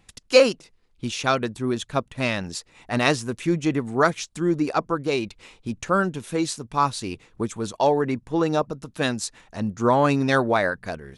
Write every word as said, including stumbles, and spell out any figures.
gate!" he shouted through his cupped hands, and as the fugitive rushed through the upper gate, he turned to face the posse, which was already pulling up at the fence and drawing their wire cutters.